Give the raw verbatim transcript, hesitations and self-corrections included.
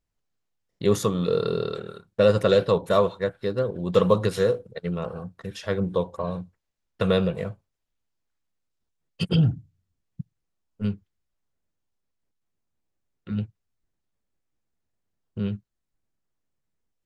يوصل ثلاثة ثلاثة وبتاع وحاجات كده وضربات جزاء، يعني ما ما كانتش حاجة متوقعة تماما يعني. مم. مم. مم.